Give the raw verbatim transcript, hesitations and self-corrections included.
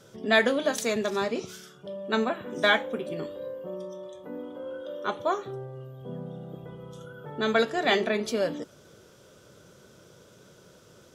நடுவில் சேர்ந்த மாதிரி நம்ம டாட் பிடிக்கணும். அப்போ நம்மளுக்கு ரெண்டரை இன்ச்சு வருது.